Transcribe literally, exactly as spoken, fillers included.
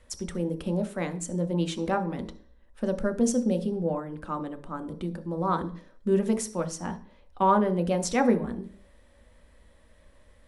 between the King of France and the Venetian government, for the purpose of making war in common upon the Duke of Milan, Ludovic Sforza, on and against everyone.